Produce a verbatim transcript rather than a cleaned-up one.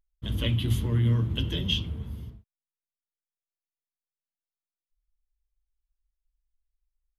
And thank you for your attention.